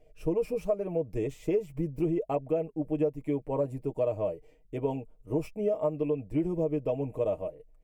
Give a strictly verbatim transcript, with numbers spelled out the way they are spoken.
ষোলশো সালের মধ্যে শেষ বিদ্রোহী আফগান উপজাতিকেও পরাজিত করা হয় এবং রোশনিয়া আন্দোলন দৃঢ়ভাবে দমন করা হয়।